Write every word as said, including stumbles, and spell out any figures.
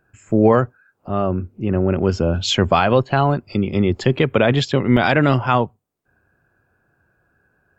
for, um, you know, when it was a survival talent and you, and you took it, but I just don't remember. I don't know how